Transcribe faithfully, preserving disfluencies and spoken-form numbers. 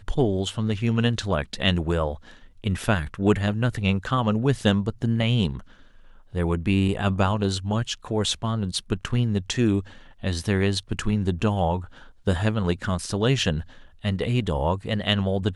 pulls from the human intellect and will, in fact, would have nothing in common with them but the name. There would be about as much correspondence between the two as there is between the dog, the heavenly constellation, and a dog, an animal that